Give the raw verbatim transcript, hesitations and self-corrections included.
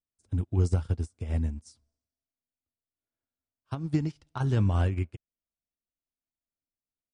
ist eine Ursache des Gähnens. Haben wir nicht alle mal gegähnt?